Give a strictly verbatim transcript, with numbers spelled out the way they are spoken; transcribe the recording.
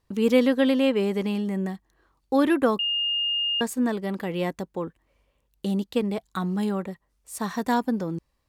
വിരലുകളിലെ വേദനയിൽ നിന്ന് ഒരു ഡോക്ടർക്കും ആശ്വാസം നൽകാൻ കഴിയാത്തപ്പോൾ എനിക്ക് എൻറെ അമ്മയോട് സഹതാപം തോന്നി.